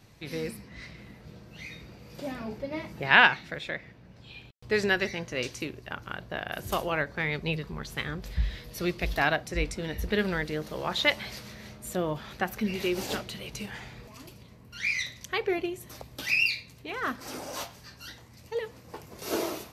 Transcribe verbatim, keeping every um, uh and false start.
Face. You want to open it? Yeah, for sure. There's another thing today too. Uh, the saltwater aquarium needed more sand, so we picked that up today too, and it's a bit of an ordeal to wash it. So that's gonna be David's job today too. Hi, birdies. Yeah.